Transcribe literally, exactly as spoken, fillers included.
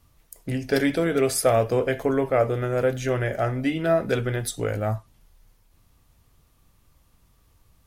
Il territorio dello Stato è collocato nella regione andina del Venezuela.